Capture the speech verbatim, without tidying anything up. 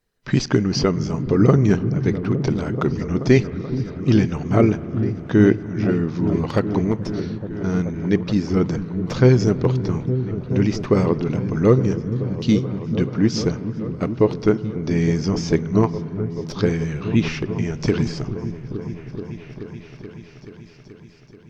Puisque nous sommes en Pologne, avec toute la communauté, il est normal que je vous raconte un épisode très important de l'histoire de la Pologne qui, de plus, apporte des enseignements très riches et intéressants.